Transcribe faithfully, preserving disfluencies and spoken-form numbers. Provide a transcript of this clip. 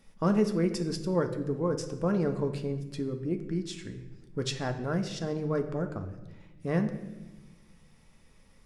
On his way to the store through the woods, the bunny uncle came to a big beech tree, which had nice shiny white bark on it, and